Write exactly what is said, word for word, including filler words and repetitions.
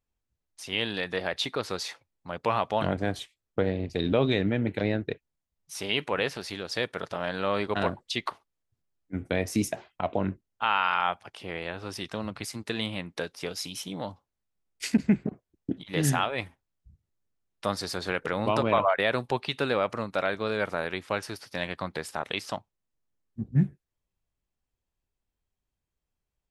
Sí, el, el de Hachiko, socio. Me voy por Japón. O sea, pues el dog, el meme que había antes. Sí, por eso sí lo sé, pero también lo digo por Ah, chico. entonces Sisa, Japón. Ah, para que veas, socito, uno que es inteligenticiosísimo y le sabe. Entonces, socio, le Más o pregunto, para menos. variar un poquito, le voy a preguntar algo de verdadero y falso y usted tiene que contestar, ¿listo? Ujú.